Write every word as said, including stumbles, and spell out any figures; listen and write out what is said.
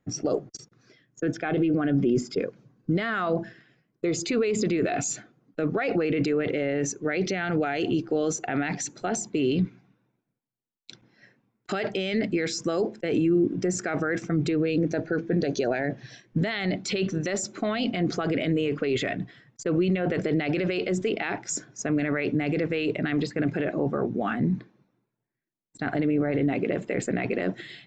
slopes. So it's got to be one of these two. Now, there's two ways to do this. The right way to do it is write down y equals mx plus b. Put in your slope that you discovered from doing the perpendicular. Then take this point and plug it in the equation. So we know that the negative eight is the x. So I'm going to write negative eight, and I'm just going to put it over one. It's not letting me write a negative. There's a negative.